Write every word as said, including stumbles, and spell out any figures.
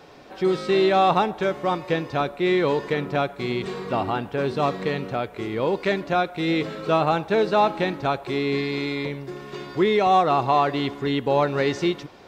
You see a hunter from Kentucky, oh Kentucky, the hunters of Kentucky, oh Kentucky, the hunters of Kentucky. We are a hardy, free-born race, each